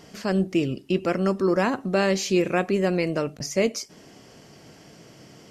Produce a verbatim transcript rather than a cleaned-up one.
Infantil i per no plorar va eixir ràpidament del passeig.